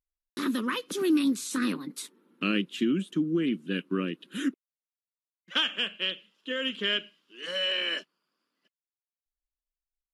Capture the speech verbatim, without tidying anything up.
have the right to remain silent. I choose to waive that right. Scaredy cat.